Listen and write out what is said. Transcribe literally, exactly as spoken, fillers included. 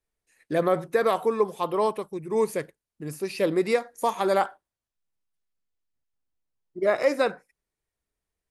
لما بتتابع كل محاضراتك ودروسك من السوشيال ميديا، صح ولا لا؟ يبقى اذا